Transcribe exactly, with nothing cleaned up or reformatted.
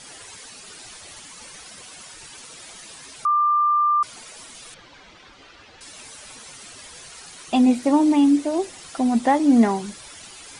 En este momento, como tal, no.